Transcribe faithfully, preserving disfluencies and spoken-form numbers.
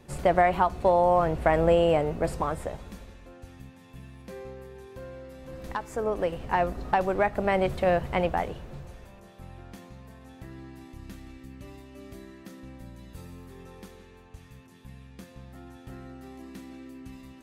They're very helpful and friendly and responsive. Absolutely. I, I would recommend it to anybody.